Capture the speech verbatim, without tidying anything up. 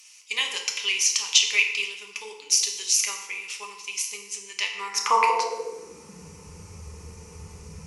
You know that the police attach a great deal of importance to the discovery of one of these things in the dead man's pocket.